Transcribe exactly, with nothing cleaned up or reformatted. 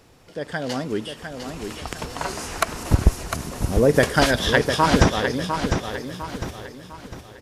That kind of language. That kind of language. I like that kind of hypothesizing.